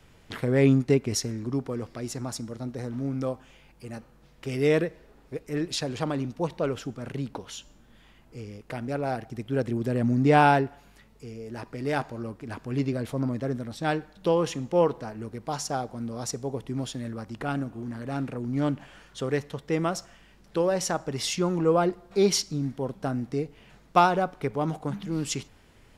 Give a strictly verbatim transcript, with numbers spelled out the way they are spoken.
el G veinte, que es el grupo de los países más importantes del mundo, en querer, él ya lo llama el impuesto a los súper ricos, eh, cambiar la arquitectura tributaria mundial, eh, las peleas por lo que, las políticas del Fondo Monetario Internacional, todo eso importa. Lo que pasa cuando hace poco estuvimos en el Vaticano, con una gran reunión sobre estos temas, toda esa presión global es importante para que podamos construir un sistema.